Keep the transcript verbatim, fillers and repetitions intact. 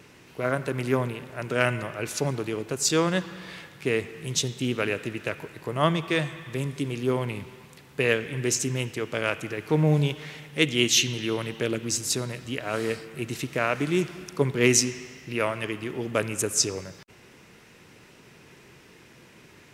quaranta milioni andranno al fondo di rotazione che incentiva le attività economiche, venti milioni per investimenti operati dai comuni e dieci milioni per l'acquisizione di aree edificabili, compresi gli oneri di urbanizzazione.